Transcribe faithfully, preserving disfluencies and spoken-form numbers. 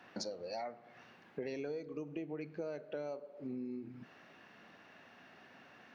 যাবে। আর railway group D পরীক্ষা একটা